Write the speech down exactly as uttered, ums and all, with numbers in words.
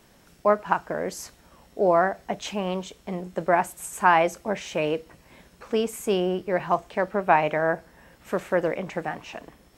or puckers, or a change in the breast size or shape, please see your healthcare provider for further intervention.